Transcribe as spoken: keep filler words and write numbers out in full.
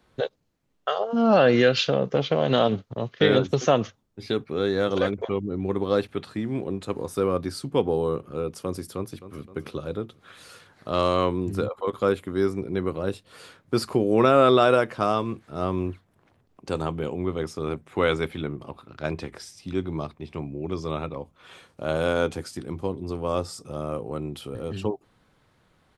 Ne? Ah, ja, schau, da schau einer an. Okay, Ja, ich habe interessant. ich hab, äh, Sehr jahrelang cool. Firmen im Modebereich betrieben und habe auch selber die Super Bowl äh, zwanzig zwanzig be bekleidet. Ähm, sehr Mhm. erfolgreich gewesen in dem Bereich. Bis Corona dann leider kam. Ähm, Dann haben wir umgewechselt. Ich habe vorher sehr viel im, auch rein Textil gemacht, nicht nur Mode, sondern halt auch äh, Textilimport und sowas. Äh, und äh, Mhm. schon